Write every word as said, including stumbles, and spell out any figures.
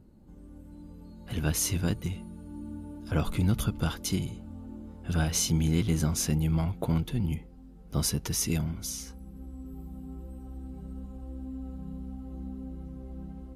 Elle va s'évader, alors qu'une autre partie va assimiler les enseignements contenus dans cette séance.